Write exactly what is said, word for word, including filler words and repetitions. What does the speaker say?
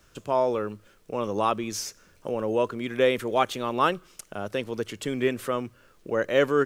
Paul or one of the lobbies, I want to welcome you today. If you're watching online, uh, thankful that you're tuned in from wherever